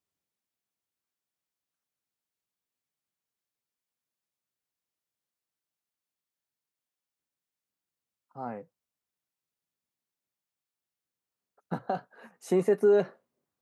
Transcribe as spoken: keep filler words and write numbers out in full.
はい。親切。